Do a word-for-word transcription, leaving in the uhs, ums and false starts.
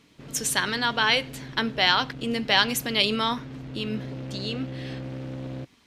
Zusammenarbeit am Berg. In den Bergen ist man ja immer im Team.